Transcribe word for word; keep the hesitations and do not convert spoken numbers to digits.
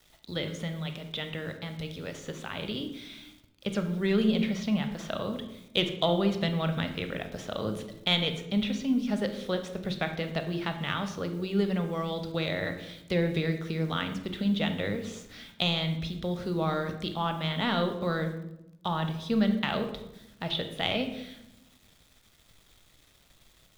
lives in like a gender ambiguous society. It's a really interesting episode. It's always been one of my favorite episodes. And it's interesting because it flips the perspective that we have now. So like we live in a world where there are very clear lines between genders, and people who are the odd man out, or odd human out, I should say,